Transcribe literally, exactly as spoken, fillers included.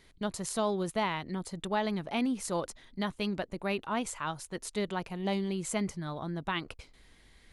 Not a soul was there, not a dwelling of any sort, nothing but the great ice house that stood like a lonely sentinel on the bank.